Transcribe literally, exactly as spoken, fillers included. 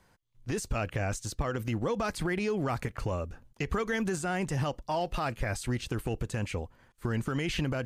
This podcast is part of the Robots Radio Rocket Club, a program designed to help all podcasts reach their full potential. For information about